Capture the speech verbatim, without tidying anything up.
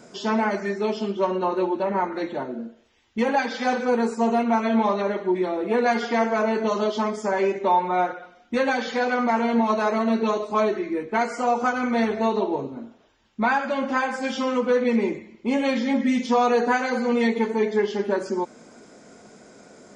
داشتن عزیزاشون جان داده بودن حمله کردن. یه لشکر فرستادن برای مادر پویا، یه لشکر برای داداشم سعید دانور، یه لشکرم برای مادران دادخواه دیگه. دست آخرم مرداد رو بردن. مردم ترسشون رو ببینید. این رژیم بیچاره تر از اونیه که فکرشو کسی بود.